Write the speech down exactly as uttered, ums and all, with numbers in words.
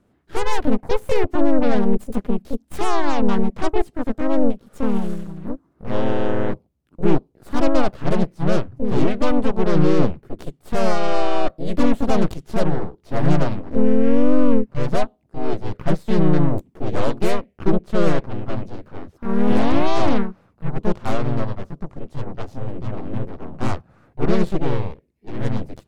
하나의 그냥 코스를 타는 거예요? 아니면 진짜 그냥 기차만을 타고 싶어서 타는 게 기차여행인 거예요? 어, 뭐 사람마다 다르겠지만 음. 일반적으로는 그 기차 이동 수단을 기차로 제한하는 거예요. 음. 그래서 그 이제 갈 수 있는 그 역에 근처의 관광지를 가서 아. 그리고 또 다른 나라 가서 또 근처로 맛있는 데 먹는다던가 이런 식의 일련의 이제